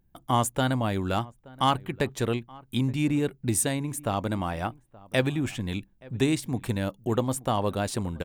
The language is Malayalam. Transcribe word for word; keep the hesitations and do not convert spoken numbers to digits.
ആസ്ഥാനമായുള്ള ആർക്കിടെക്ചറൽ ഇന്റീരിയർ ഡിസൈനിംഗ് സ്ഥാപനമായ എവല്യൂഷനിൽ ദേശ്മുഖിന് ഉടമസ്ഥാവകാശമുണ്ട്.